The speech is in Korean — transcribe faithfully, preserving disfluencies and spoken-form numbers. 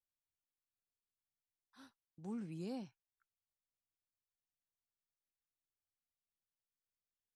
물 위에?